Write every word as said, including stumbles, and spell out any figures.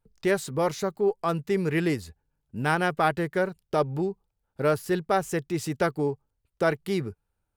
त्यस वर्षको अन्तिम रिलिज नाना पाटेकर, तब्बू र शिल्पा सेट्टीसितको 'तरकिब'